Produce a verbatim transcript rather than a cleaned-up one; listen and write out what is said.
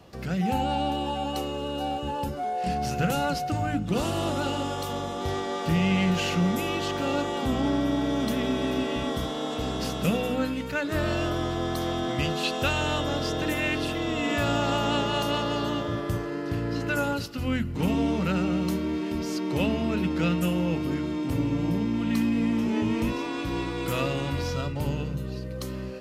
Каян, здравствуй, город, ты шумишь, как улей. Столько лет мечтала встречи я. Здравствуй, город, сколько новых улиц. Комсомольск,